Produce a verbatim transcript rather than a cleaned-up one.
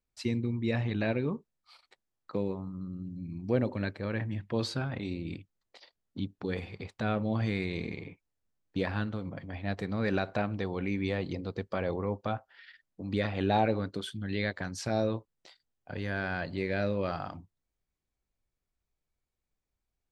siendo un viaje largo con, bueno, con la que ahora es mi esposa y, y pues estábamos eh, viajando, ima- imagínate, ¿no? De LATAM, de Bolivia, yéndote para Europa, un viaje largo, entonces uno llega cansado. Había llegado a,